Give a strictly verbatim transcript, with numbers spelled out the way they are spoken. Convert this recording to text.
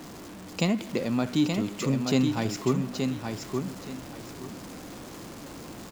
Can I take the M R T to Chun Cheon High School?